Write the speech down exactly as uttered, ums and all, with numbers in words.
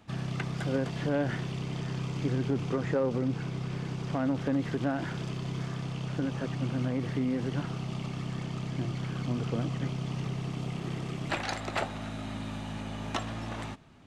So let's uh, give it a good brush over and final finish with that. It's an attachment I made a few years ago. It's wonderful actually.